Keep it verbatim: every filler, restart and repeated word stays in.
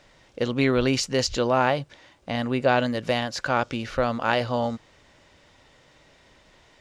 It'll be released this July, and we got an advance copy from iHome.